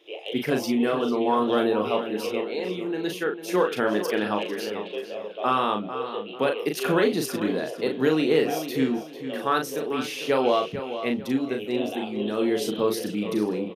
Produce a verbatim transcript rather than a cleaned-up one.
because you know in the long run it'll help your skin, and even in the short short term it's going to help your skin. Um, but it's courageous to do that. It really is, to constantly show up and do the things that you know you're supposed to be doing,